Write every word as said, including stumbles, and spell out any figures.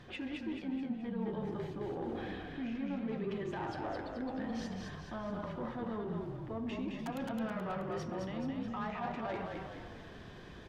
should just be in the middle of the floor, presumably because that's where it's warmest. Um, for her little bum sheet, I went under our rug this morning. I had to like